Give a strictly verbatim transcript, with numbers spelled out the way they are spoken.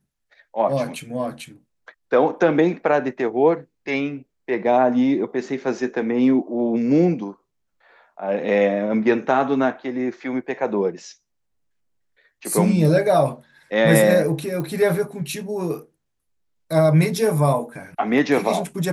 Ótimo. Ótimo, ótimo. Então, também para de terror, tem pegar ali. Eu pensei em fazer também o, o mundo é, ambientado naquele filme Pecadores. Tipo, é, Sim, um, é legal. Mas é, é o que eu queria ver contigo a medieval, cara. a O que que a medieval. gente podia